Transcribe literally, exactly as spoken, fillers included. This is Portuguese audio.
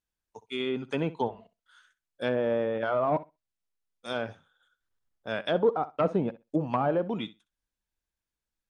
porque não tem nem como. É, ela- é, é, é bo- ah, assim, o mar ele é bonito.